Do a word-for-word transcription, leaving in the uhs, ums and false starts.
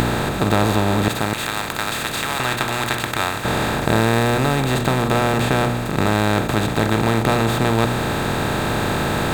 od razu gdzieś tam mi się lampka zaświeciła, no i to był mój taki plan. No i gdzieś tam wybrałem się, jakby moim planem w sumie była